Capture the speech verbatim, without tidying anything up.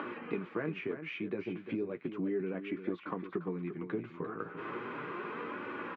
in friendship, she doesn't feel like it's weird. It actually feels comfortable and even good for her.